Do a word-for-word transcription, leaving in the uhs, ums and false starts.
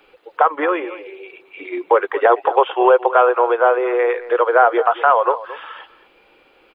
un cambio y, y bueno, que ya un poco su época de novedad de, de novedad había pasado, ¿no?